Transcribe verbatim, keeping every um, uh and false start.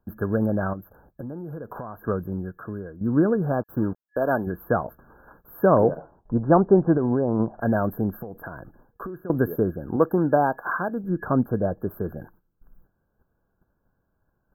to ring announce, and then you hit a crossroads in your career. You really had to bet on yourself. So yeah. you jumped into the ring announcing full time. Crucial decision. Yeah. Looking back, how did you come to that decision?